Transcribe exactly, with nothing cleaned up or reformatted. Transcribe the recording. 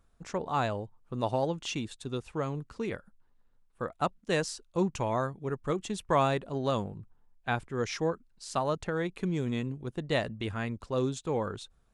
central aisle from the Hall of Chiefs to the throne clear, for up this Otar would approach his bride alone after a short solitary communion with the dead behind closed doors